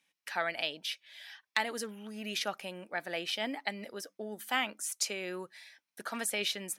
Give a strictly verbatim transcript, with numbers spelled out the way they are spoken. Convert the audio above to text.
current age. And it was a really shocking revelation. And it was all thanks to the conversations